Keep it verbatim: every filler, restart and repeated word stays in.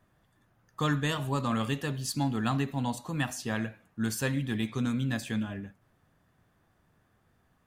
Colbert voit dans le rétablissement de l'indépendance commerciale le salut de l'économie nationale.